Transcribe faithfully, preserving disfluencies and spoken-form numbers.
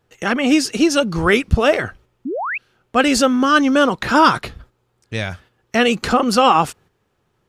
I mean, he's he's a great player, but he's a monumental cock. Yeah. And he comes off